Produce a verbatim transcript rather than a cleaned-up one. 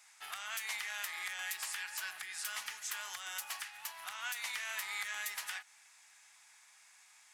Ай-яй-яй, сердце ты замучила. Ай-яй-яй, так...